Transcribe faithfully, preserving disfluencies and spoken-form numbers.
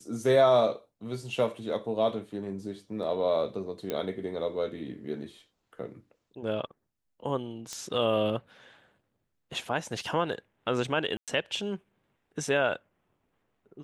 sehr wissenschaftlich akkurat in vielen Hinsichten, aber da sind natürlich einige Dinge dabei, die wir nicht können. Ja. Und äh, ich weiß nicht, kann man, also ich meine, Inception ist ja